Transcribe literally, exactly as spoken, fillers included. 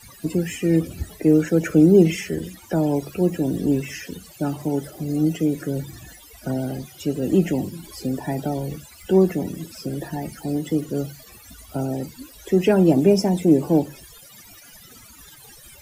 就是比如说纯意识到多种意识，然后从这个呃这个一种形态到多种形态，从这个呃就这样演变下去以后，